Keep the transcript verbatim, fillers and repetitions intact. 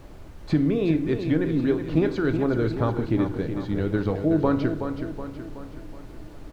To me, to it's going to be real. Cancer is one of those complicated things. You know, there's a whole bunch of